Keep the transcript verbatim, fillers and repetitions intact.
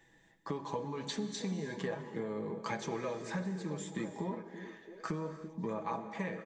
그 건물 층층이 이렇게 어, 같이 올라가서 사진 찍을 수도 있고 그 뭐 앞에